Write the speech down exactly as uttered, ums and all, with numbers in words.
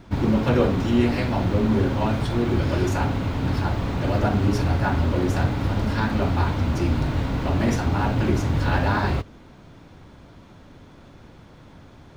คุณนพดลที่ให้ความร่วมมือแล้วก็ช่วยเหลือบริษัทนะครับแต่ว่าตอนนี้สถานการณ์ของบริษัทค่อนข้างลำบากจริงๆเราไม่สามารถผลิตสินค้าได้